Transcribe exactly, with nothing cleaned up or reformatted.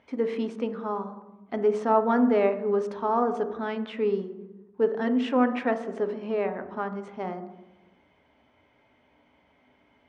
to the feasting hall, and they saw one there who was tall as a pine tree, with unshorn tresses of hair upon his head.